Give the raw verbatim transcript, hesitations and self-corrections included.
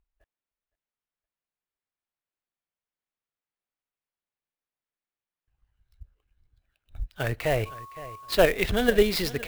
Okay, so if none of these is the